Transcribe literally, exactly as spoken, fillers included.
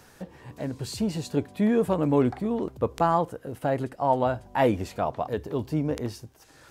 En de precieze structuur van een molecuul bepaalt feitelijk alle eigenschappen. Het ultieme is het